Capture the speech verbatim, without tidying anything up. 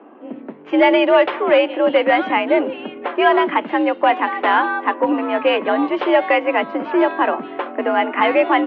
지난해 일월 투레이트로 데뷔한 샤이는 뛰어난 가창력과 작사, 작곡 능력에 연주 실력까지 갖춘 실력파로 그동안 가요계 관